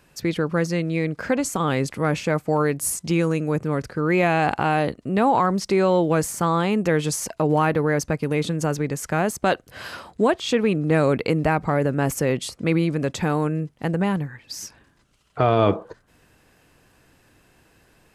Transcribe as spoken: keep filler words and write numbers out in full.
speech where President Yoon criticized Russia for its dealing with North Korea. Uh, no arms deal was signed. There's just a wide array of speculations, as we discussed. But what should we note in that part of the message, maybe even the tone and the manners? Uh,